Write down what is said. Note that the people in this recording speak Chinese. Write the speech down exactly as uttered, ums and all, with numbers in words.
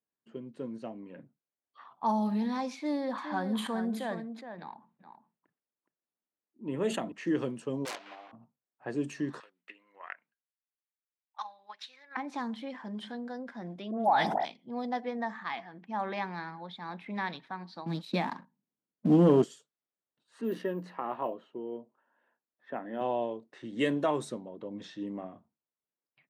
村镇上面。哦，原来是恒春镇哦。你会想去恒春玩吗？还是去垦丁玩？哦，我其实蛮想去恒春跟垦丁玩的，因为那边的海很漂亮啊，我想要去那里放松一下。你有事先查好说想要体验到什么东西吗？